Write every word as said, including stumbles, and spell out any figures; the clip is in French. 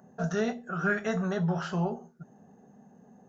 D rue Edmé Boursault,